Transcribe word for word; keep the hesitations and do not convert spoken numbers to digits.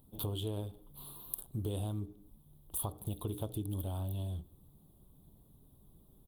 To, že během fakt několika týdnů reálně